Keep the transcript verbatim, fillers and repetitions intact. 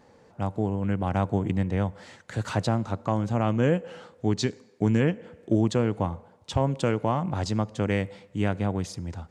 라고 오늘 말하고 있는데요. 그 가장 가까운 사람을 오늘 오 절과 처음 절과 마지막 절에 이야기하고 있습니다.